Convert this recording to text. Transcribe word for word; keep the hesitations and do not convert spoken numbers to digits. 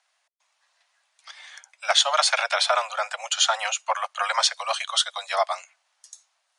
Las obras se retrasaron durante muchos años por los problemas ecológicos que conllevaban.